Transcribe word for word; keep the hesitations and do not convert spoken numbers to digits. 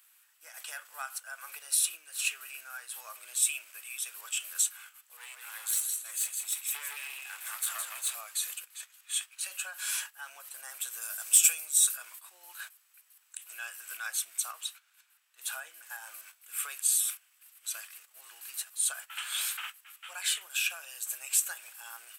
Yeah, okay, right, um, I'm going to assume that she already knows, well, I'm going to assume that who's ever watching this already knows basic music theory, um, how to hold guitar, et cetera, et cetera, um, what the names of the um, strings um, are called, you know, the notes themselves, the tone, um, the frets, exactly, all the little details. So, what I actually want to show is the next thing. Um,